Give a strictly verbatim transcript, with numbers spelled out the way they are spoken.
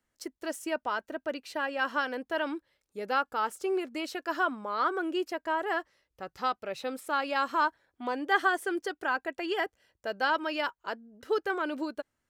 चित्रस्य पात्रपरीक्षायाः अनन्तरं यदा कास्टिङ्ग् निर्देशकः माम् अङ्गीचकार तथा प्रशंसायाः मन्दहासं च प्राकटयत् तदा मया अद्भुतम् अनुभूतम्।